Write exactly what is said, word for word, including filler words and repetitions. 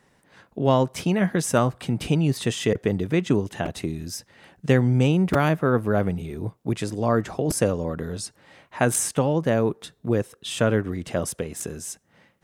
While Tina herself continues to ship individual tattoos, their main driver of revenue, which is large wholesale orders, has stalled out with shuttered retail spaces.